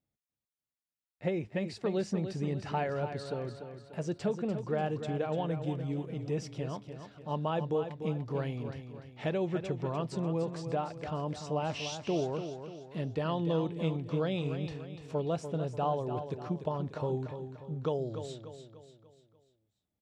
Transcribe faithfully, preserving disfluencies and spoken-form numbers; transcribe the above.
Hey, thanks for listening to the entire episode. As a token of gratitude, I want to give you a discount on my book, Ingrained. Head over to bronsonwilks.com slash store and download Ingrained for less than a dollar with the coupon code GOALS.